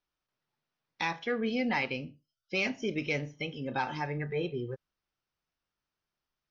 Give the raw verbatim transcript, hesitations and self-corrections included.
After reuniting, Fancy begins thinking about having a baby with